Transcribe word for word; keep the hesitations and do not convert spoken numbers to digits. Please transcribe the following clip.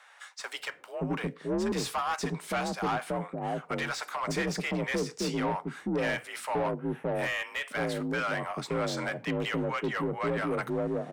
så vi kan bruge det, så det svarer til den første iPhone. Og det, der så kommer til at ske de næste ti år, det er, at vi får øh, netværksforbedringer og sådan noget, sådan at det bliver hurtigere og hurtigere.